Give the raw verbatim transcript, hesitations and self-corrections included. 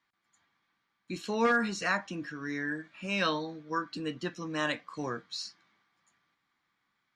Before his acting career, Hale worked in the diplomatic corps.